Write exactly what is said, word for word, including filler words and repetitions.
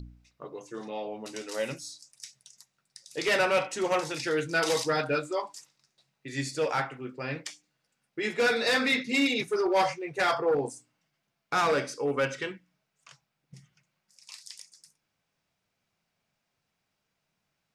I'll go through them all when we're doing the randoms. Again, I'm not two hundred percent sure. Isn't that what Brad does, though? Is he still actively playing? We've got an M V P for the Washington Capitals, Alex Ovechkin.